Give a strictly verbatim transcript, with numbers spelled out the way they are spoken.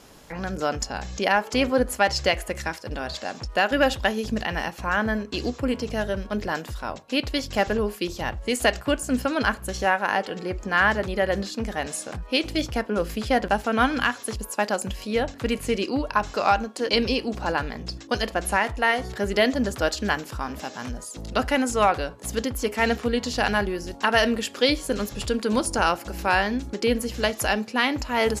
Sonntag. Die AfD wurde zweitstärkste Kraft in Deutschland. Darüber spreche ich mit einer erfahrenen E U-Politikerin und Landfrau, Hedwig Keppelhoff-Wiechert. Sie ist seit kurzem fünfundachtzig Jahre alt und lebt nahe der niederländischen Grenze. Hedwig Keppelhoff-Wiechert war von neunundachtzig bis zweitausendvier für die C D U Abgeordnete im E U-Parlament und etwa zeitgleich Präsidentin des Deutschen Landfrauenverbandes. Doch keine Sorge, es wird jetzt hier keine politische Analyse, aber im Gespräch sind uns bestimmte Muster aufgefallen, mit denen sich vielleicht zu einem kleinen Teil des